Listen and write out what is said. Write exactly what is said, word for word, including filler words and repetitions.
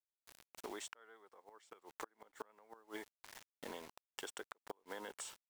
So we started with a horse that will pretty much run over we, and in just a couple of minutes